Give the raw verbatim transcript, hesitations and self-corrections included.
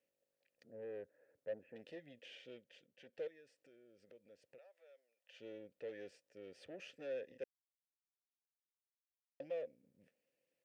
Pan Sienkiewicz, czy, czy to jest zgodne z prawem, czy to jest słuszne? I tak ma